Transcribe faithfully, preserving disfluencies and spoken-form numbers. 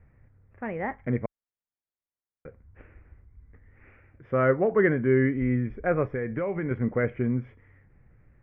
Funny that. And if I So what we're going to do is, as I said, delve into some questions.